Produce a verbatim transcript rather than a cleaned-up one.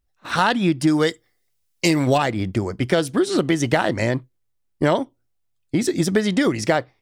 how do you do it and why do you do it? Because Bruce is a busy guy, man. You know, he's a, he's a busy dude. He's got